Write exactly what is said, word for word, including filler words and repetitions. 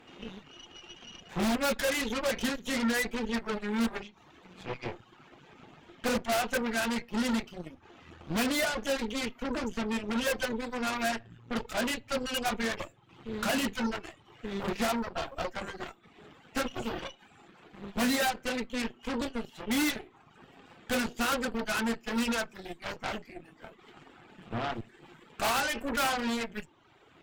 ફોનમાં કરીશું ખેંચી નહીં ખેંચી પણ तो प्रातः गाने किए लिखी मणियाचल की कुटुंब समेत मणियाचल को नाम है और खाली चंदन का पेड़ है, खाली चंदन है और शाम का करेगा तब मणियाचल की कुटुंब समीर कल सांग को गाने चली ना चली गया काल की काल कुटार लिए